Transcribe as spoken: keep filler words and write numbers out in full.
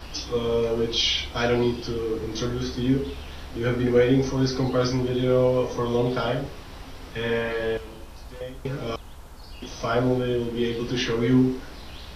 uh, which I don't need to introduce to you. You have been waiting for this comparison video for a long time, and today uh, finally we'll be able to show you